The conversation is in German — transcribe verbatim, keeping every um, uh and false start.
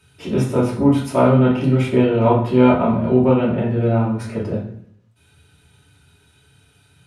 ist das gut zweihundert Kilo schwere Raubtier am oberen Ende der Nahrungskette.